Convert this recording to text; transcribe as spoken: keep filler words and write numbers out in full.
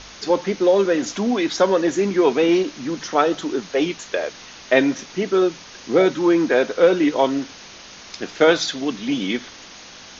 It's what people always do. If someone is in your way, you try to evade that. And people were doing that early on. The first who would leave